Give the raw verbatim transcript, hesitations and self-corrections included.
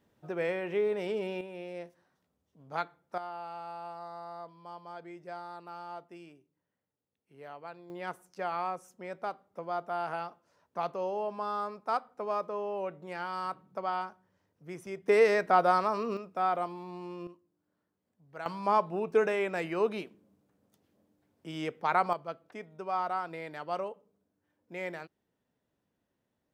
द्वेषिणी भक्ता मम विजानाति यवन्यश्चास्मि तत्त्वतः ततो मां तत्त्वतो ज्ञात्वा विसिते तदనంతరం. బ్రహ్మభూతుడైన యోగి ఈ పరమ భక్తి ద్వారా నేనెవరో నేను